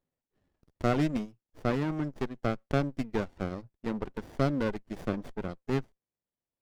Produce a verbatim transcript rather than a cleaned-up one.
Kali ini, saya menceritakan tiga hal yang berkesan dari kisah inspiratif